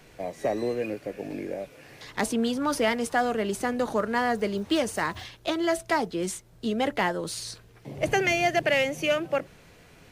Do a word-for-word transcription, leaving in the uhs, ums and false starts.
la salud de nuestra comunidad. Asimismo, se han estado realizando jornadas de limpieza en las calles y mercados. Estas medidas de prevención por